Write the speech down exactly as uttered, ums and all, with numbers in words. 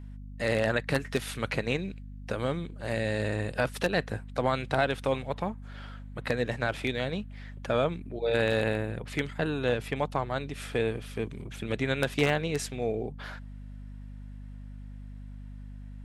آه انا اكلت في مكانين. تمام. آه في ثلاثة طبعا، انت عارف طبعا المقاطعة، المكان اللي احنا عارفينه يعني. تمام. و- وفي محل، في مطعم عندي في في في المدينة اللي انا فيها يعني اسمه